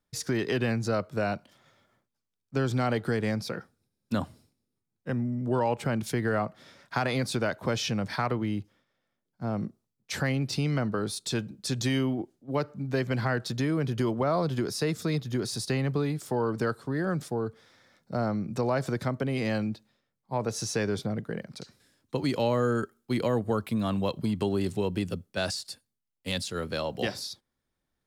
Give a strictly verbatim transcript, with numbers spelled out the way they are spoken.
basically it ends up that there's not a great answer. No. And we're all trying to figure out how to answer that question of how do we um, train team members to to do what they've been hired to do and to do it well and to do it safely and to do it sustainably for their career and for um, the life of the company. And all that's to say there's not a great answer. But we are we are working on what we believe will be the best answer available. Yes.